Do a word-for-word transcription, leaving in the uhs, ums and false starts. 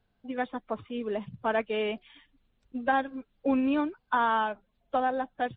diversas posibles para que dar unión a todas las personas